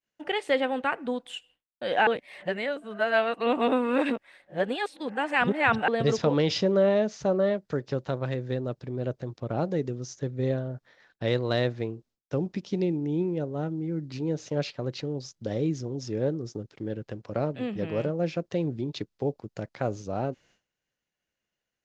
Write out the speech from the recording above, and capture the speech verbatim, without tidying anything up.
crescer, já vão estar adultos. Eu nem estudar, eu nem estudar, eu lembro. Principalmente nessa, né? Porque eu tava revendo a primeira temporada e daí você vê a, a Eleven tão pequenininha lá, miudinha assim, acho que ela tinha uns dez, onze anos na primeira temporada, uhum. E agora ela já tem vinte e pouco, tá casada.